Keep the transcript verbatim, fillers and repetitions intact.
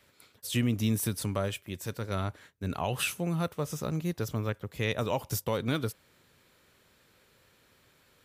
Streamingdienste zum Beispiel et cetera einen Aufschwung hat, was es angeht, dass man sagt, okay, also auch das Deut, ne, das